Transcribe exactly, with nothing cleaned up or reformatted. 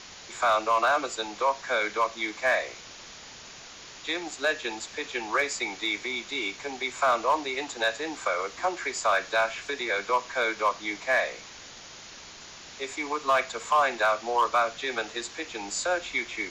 Found on amazon dot co dot U K. Jim's Legends Pigeon Racing D V D can be found on the internet info at countryside dash video dot co dot U K. If you would like to find out more about Jim and his pigeons, search YouTube.